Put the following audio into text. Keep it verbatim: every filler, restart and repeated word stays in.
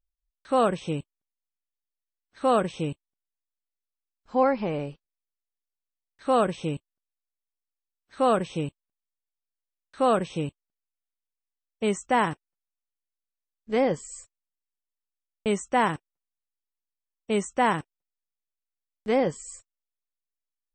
Jorge. Jorge. Jorge. Jorge. Jorge. Jorge. Está. This. Está. Está. This.